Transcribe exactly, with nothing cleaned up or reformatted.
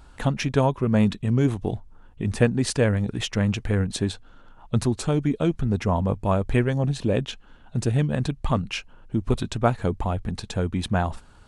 Country Dog remained immovable, intently staring at these strange appearances, until Toby opened the drama by appearing on his ledge, and to him entered Punch, who put a tobacco pipe into Toby's mouth.